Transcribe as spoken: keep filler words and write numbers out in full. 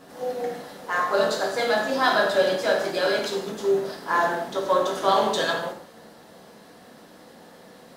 Kwa hiyo tukasema si haba tuwaletee wateja wetu vitu tofauti tofauti na